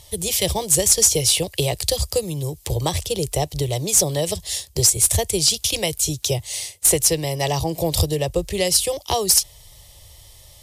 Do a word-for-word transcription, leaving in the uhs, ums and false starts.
différentes associations et acteurs communaux pour marquer l'étape de la mise en œuvre de ces stratégies climatiques. Cette semaine, à la rencontre de la population, a aussi